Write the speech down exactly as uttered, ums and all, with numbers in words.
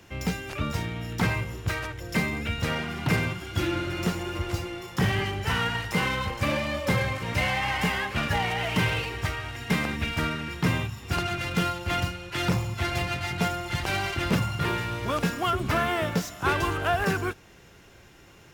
With one glance, I was able